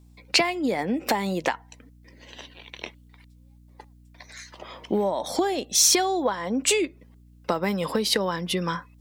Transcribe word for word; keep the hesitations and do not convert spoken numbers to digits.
詹岩翻译的。我会修玩具，宝贝，你会修玩具吗？